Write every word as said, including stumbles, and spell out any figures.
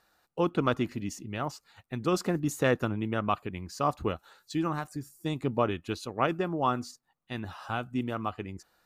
automatic release emails, and those can be set on an email marketing software. So you don't have to think about it. Just write them once and have the email marketing